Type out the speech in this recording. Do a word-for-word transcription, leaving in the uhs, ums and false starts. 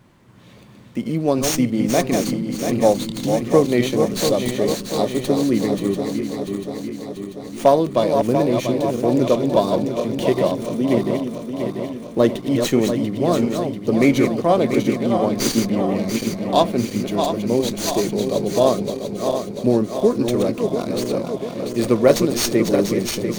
The E one C B mechanism involves deprotonation of the substrate positive to the leaving group, followed by elimination to form the double bond and kick off the leaving group. Like E two and E one, the major product of the E one C B reaction often features the most stable double bond. More important to recognize, though, is the resonance stabilization